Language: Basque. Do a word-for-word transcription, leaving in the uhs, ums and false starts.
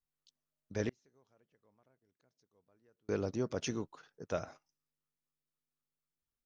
Bereizteko jarritako marrak elkartzeko baliatu dela dio Patxikuk, eta.